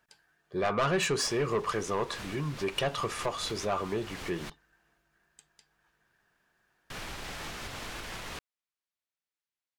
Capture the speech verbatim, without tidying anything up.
La maréchaussée représente l'une des quatre forces armées du pays.